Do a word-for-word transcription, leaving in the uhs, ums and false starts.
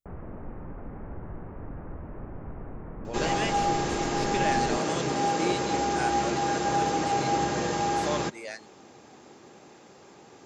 والله ماشي مفيش مشكلة، يعني لو هنقعد يومين يبقى حوالي تلات آلاف جنيه فرد يعني.